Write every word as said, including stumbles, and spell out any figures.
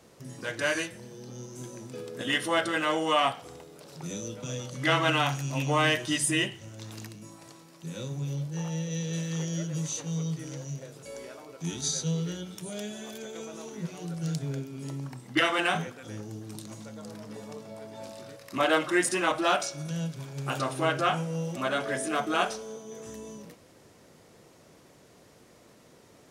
Daktari aliyefuatwa na huwa Gavana Ongwae Kisii. Governor Madam Christina Platt atafuata. Madam Christina Platt.